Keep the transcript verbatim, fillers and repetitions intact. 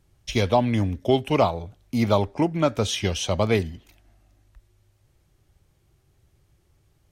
d'Òmnium Cultural i del Club Natació Sabadell.